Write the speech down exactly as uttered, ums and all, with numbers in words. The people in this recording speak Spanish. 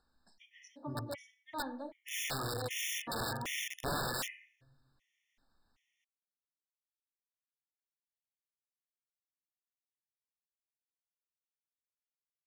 como que cuando